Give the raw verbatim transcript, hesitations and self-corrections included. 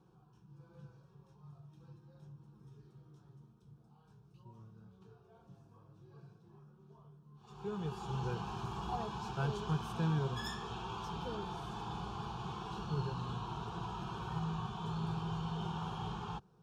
Çıkıyor muyuz şimdi? Evet, çıkıyoruz. Ben çıkmak istemiyorum. Çıkıyoruz. Çıkmayacağım.